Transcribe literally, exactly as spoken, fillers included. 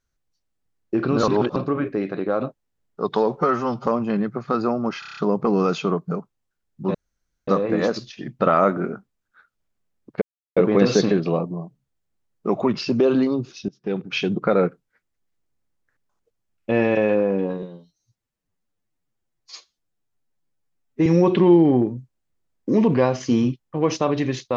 Eu que não Meu, sei, eu não tô, aproveitei, tá ligado? eu tô louco pra juntar um dinheirinho pra fazer um mochilão pelo leste europeu. É isso, Budapeste, Praga. tô Quero bem conhecer assim. aqueles lados lá. Eu conheci Berlim esses tempos, cheio do caralho. É, tem um outro, um lugar assim, que eu gostava de visitar.